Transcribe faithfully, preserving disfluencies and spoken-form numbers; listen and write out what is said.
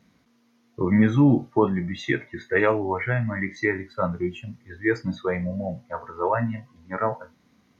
Внизу, подле беседки, стоял уважаемый Алексеем Александровичем, известный своим умом и образованием, генерал